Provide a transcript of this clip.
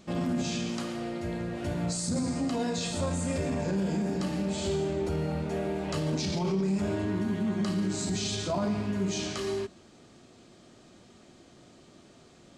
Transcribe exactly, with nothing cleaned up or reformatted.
São as fazendas, os monumentos históricos